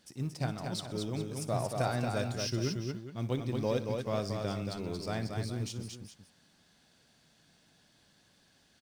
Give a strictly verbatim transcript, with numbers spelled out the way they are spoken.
Interne Ausbildung ist zwar auf der einen Seite schön, man bringt den Leuten quasi dann so seinen persönlichen